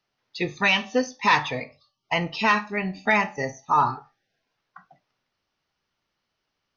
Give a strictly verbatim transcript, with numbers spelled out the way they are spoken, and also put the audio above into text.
To Francis Patrick and Catherine Frances Hogg.